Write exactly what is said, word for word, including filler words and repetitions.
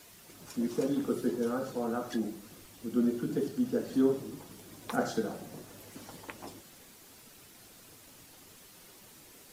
Les services du Conseil général seront là pour vous donner toute explication à cela.